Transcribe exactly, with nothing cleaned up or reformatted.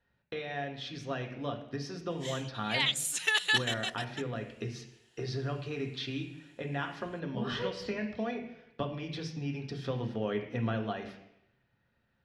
And she's like, "Look, this is the one time yes. where I feel like, is is it okay to cheat? And not from an emotional what? standpoint, but me just needing to fill the void in my life."